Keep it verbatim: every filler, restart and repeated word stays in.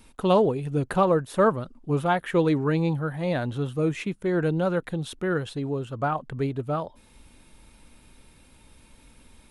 Chloe, the colored servant, was actually wringing her hands as though she feared another conspiracy was about to be developed.